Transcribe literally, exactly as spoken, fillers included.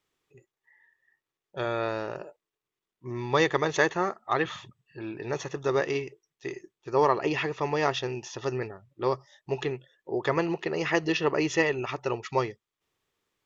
آه، الميه كمان ساعتها عارف ال- الناس هتبدا بقى ايه ت- تدور على اي حاجه فيها ميه عشان تستفاد منها اللي هو ممكن. وكمان ممكن اي حد يشرب اي سائل حتى لو مش ميه.